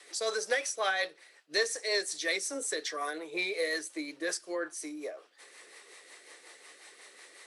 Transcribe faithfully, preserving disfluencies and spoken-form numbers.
So this next slide, this is Jason Citron. He is the Discord C E O.